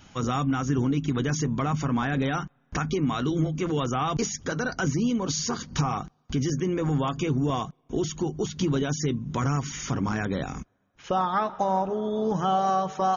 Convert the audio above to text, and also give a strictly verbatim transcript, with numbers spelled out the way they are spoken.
अजाब नाजिल होने की वजह से बड़ा फरमाया गया ताकि मालूम हो कि वो अजाब इस कदर अजीम और सख्त था कि जिस दिन में वो वाक़े हुआ उसको उसकी वजह से बड़ा फरमाया गया।